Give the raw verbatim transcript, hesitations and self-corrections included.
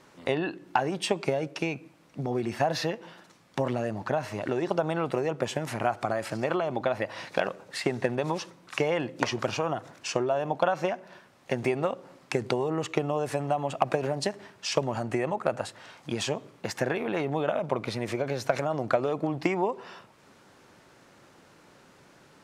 Él ha dicho que hay que movilizarse por la democracia. Lo dijo también el otro día el P S O E en Ferraz, para defender la democracia. Claro, si entendemos que él y su persona son la democracia, entiendo que todos los que no defendamos a Pedro Sánchez somos antidemócratas. Y eso es terrible y es muy grave, porque significa que se está generando un caldo de cultivo